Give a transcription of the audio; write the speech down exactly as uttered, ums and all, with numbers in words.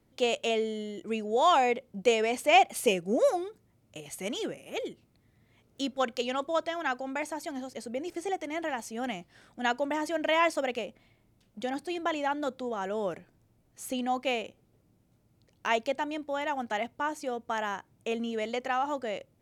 que el reward debe ser según ese nivel. Y porque yo no puedo tener una conversación, eso, eso es bien difícil de tener en relaciones, una conversación real sobre que yo no estoy invalidando tu valor, sino que hay que también poder aguantar espacio para el nivel de trabajo que